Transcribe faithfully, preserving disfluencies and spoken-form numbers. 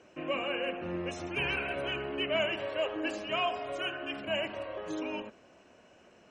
Es flirrten die Wächter, es jauchzten die Knecht, so